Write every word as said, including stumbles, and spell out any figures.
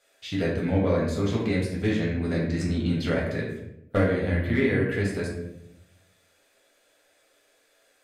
She led the mobile and social games division within Disney Interactive. Early in her career, Krista